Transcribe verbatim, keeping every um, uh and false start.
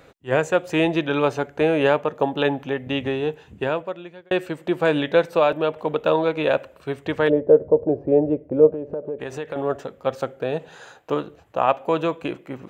यहाँ से आप सी एन जी डलवा सकते हैं। यहाँ पर कंप्लेन प्लेट दी गई है, यहाँ पर लिखा गया है पचपन लीटर। तो आज मैं आपको बताऊंगा कि आप पचपन लीटर को अपनी सी एन जी किलो के हिसाब से कैसे कन्वर्ट कर सकते हैं। तो तो आपको जो